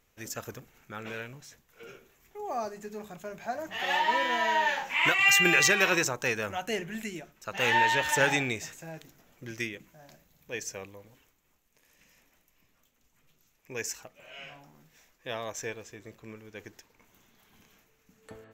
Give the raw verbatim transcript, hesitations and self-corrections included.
غادي تاخذهم مع الميرينوس؟ ايوا غادي تدور الخرفان بحال هكا غير لا اش من العجال اللي غادي تعطيه دابا؟ نعطيه البلديه. تعطيه العجال خصها هذه النيت. خصها هذه بلديه. الله يسهل الامور. الله يسخر. يا راسي راسي نكملوا داك الدو.